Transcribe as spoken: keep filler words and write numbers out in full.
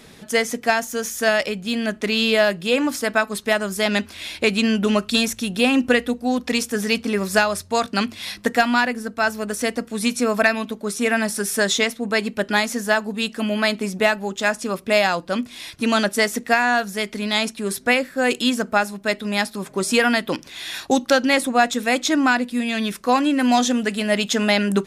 ЦСКА с един на три гейма все пак успя да вземе един домакински гейм пред около триста зрители в зала Спортна. Така Марек запазва десета позиция във временното класиране с шест победи, петнайсет загуби и към момента избягва участие в плей-аута. Тима на ЦСКА взе тринайсети успех и запазва пето място в класирането. От днес обаче вече Марек Юнион и Вкони не можем да ги наричаме